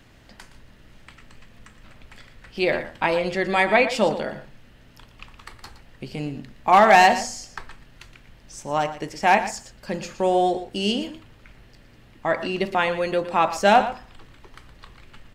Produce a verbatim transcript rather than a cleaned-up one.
Here, I injured my right shoulder. We can R S, select the text, Control E. Our E-defined window pops up.